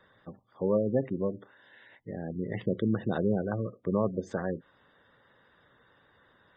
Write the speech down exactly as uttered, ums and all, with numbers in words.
هو ذكي برضه، يعني إحنا طول ما إحنا قاعدين على القهوة بنقعد بالساعات.